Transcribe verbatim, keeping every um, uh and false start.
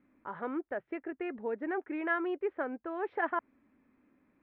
अहं तस्य कृते भोजनं क्रीणामि इति सन्तोषः।